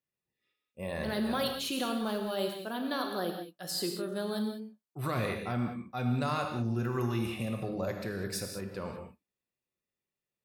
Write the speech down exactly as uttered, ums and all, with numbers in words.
And, and I might cheat on my wife, but I'm not like a supervillain. Right. I'm I'm not literally Hannibal Lecter, except I don't